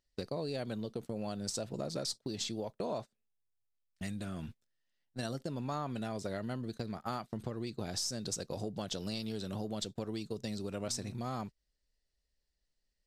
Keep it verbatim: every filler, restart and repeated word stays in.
like, oh yeah, I've been looking for one and stuff. Well, that's that's cool. And she walked off. And um, then I looked at my mom and I was like, I remember because my aunt from Puerto Rico has sent us like a whole bunch of lanyards and a whole bunch of Puerto Rico things or whatever. I said, hey mom,